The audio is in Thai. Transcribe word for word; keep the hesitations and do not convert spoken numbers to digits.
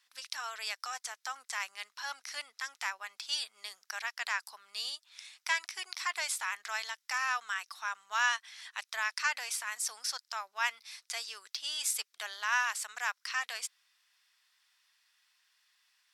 วิกตอเรียก็จะต้องจ่ายเงินเพิ่มขึ้นตั้งแต่วันที่หนึ่งกรกฎาคมนี้การขึ้นค่าโดยสารร้อยละเก้าหมายความว่าอัตราค่าโดยสารสูงสุดต่อวันจะอยู่ที่สิบดอลลาร์สำหรับค่าโดย